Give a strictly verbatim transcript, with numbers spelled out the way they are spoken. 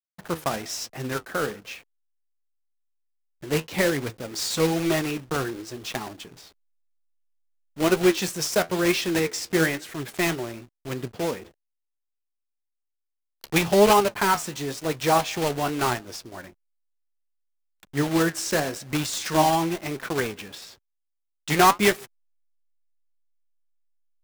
sacrifice and their courage. And they carry with them so many burdens and challenges, one of which is the separation they experience from family when deployed. We hold on to passages like Joshua one nine this morning. Your word says, be strong and courageous. Do not be afraid.